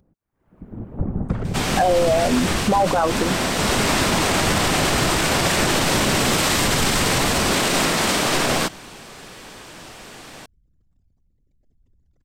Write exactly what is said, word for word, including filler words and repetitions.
موقع وكده.